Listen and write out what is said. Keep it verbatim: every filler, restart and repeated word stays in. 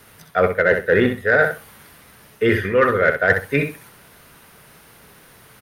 el caracteritza és l'ordre tàctic.